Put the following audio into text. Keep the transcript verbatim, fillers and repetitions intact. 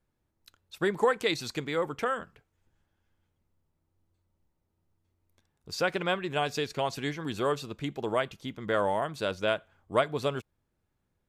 Supreme Court cases can be overturned. The Second Amendment of the United States Constitution reserves to the people the right to keep and bear arms, as that right was under